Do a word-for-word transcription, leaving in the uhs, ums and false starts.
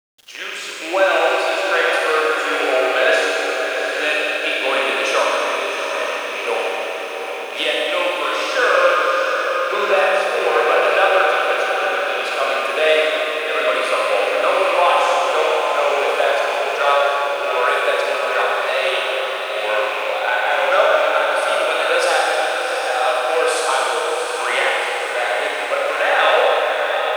Juice Wells is transferred to Ole Miss, and then keep going into Charlotte. We don't yet know for sure who that's for, but another defensive commitment is coming today. Everybody's on board. No one watch. We don't know if that's going to drop or if that's going to drop today, or I, I don't know. I will see when it does happen. Uh, of course, I will react to that with you. But for now,